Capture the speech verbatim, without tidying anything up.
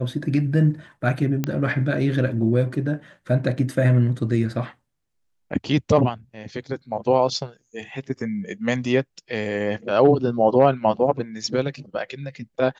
بسيطة جدا، بعد كده بيبدأ الواحد بقى يغرق جواه وكده. فأنت أكيد فاهم النقطة دي صح؟ اكيد طبعا. آه، فكره موضوع اصلا حته ان ادمان ديت، آه، في اول الموضوع الموضوع بالنسبه لك يبقى كأنك انت